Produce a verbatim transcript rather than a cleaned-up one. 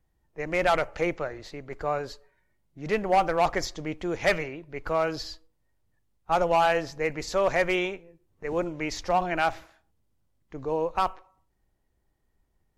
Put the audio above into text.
They're made out of paper, you see, because you didn't want the rockets to be too heavy, because otherwise they'd be so heavy they wouldn't be strong enough to go up.